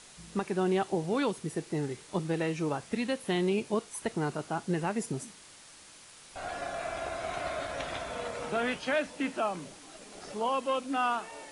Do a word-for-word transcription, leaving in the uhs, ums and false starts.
Македонија овој осми септември одбележува три децении од стекнатата независност. Да ви честитам, слободна